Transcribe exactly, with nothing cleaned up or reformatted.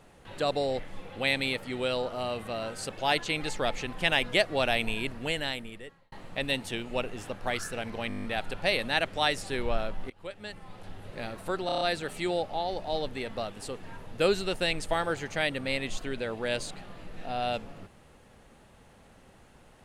double whammy, if you will, of uh, supply chain disruption. Can I get what I need when I need it? And then two, what is the price that I'm going to have to pay? And that applies to uh, equipment, uh, fertilizer, fuel, all, all of the above. So those are the things farmers are trying to manage through their risk. Uh,